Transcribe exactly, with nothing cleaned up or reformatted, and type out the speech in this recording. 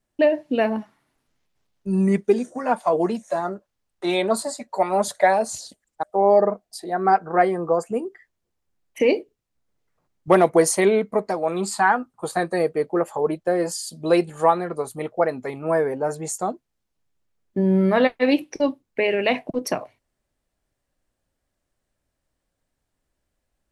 La, la. Mi película favorita, eh, no sé si conozcas, el actor se llama Ryan Gosling. ¿Sí? Bueno, pues él protagoniza, justamente mi película favorita es Blade Runner dos mil cuarenta y nueve. ¿La has visto? No la he visto, pero la he escuchado.